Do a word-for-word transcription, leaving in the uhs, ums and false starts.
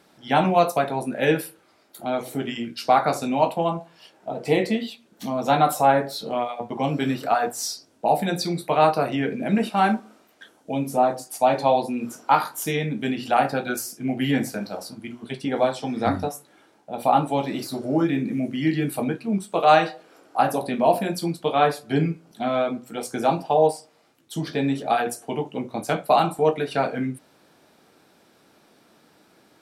Januar zweitausendelf äh, für die Sparkasse Nordhorn äh, tätig. Äh, seinerzeit äh, begonnen bin ich als Baufinanzierungsberater hier in Emlichheim und seit zweitausendachtzehn bin ich Leiter des Immobiliencenters. Und wie du richtigerweise schon gesagt hast, äh, verantworte ich sowohl den Immobilienvermittlungsbereich als auch den Baufinanzierungsbereich, bin äh, für das Gesamthaus zuständig als Produkt- und Konzeptverantwortlicher im